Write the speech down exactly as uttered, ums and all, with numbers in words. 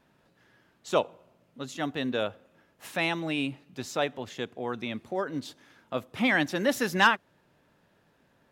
So, let's jump into family discipleship, or the importance of parents. And this is not